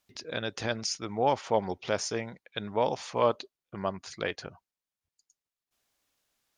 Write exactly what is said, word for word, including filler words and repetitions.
and attends the more formal blessing in Walford a month later.